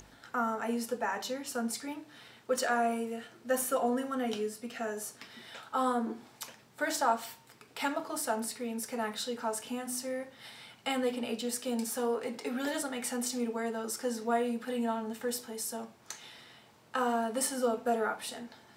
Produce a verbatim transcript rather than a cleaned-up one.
Um, I use the Badger sunscreen, which I, that's the only one I use because, um, first off, chemical sunscreens can actually cause cancer and they can age your skin, so it, it really doesn't make sense to me to wear those because why are you putting it on in the first place? So uh, this is a better option.